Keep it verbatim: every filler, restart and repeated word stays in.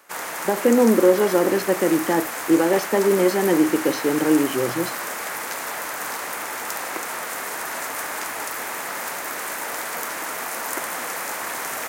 Va fer nombroses obres de caritat i va gastar diners en edificacions religioses.